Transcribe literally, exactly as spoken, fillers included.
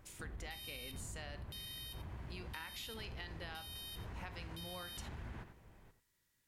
for decades said you actually end up having more time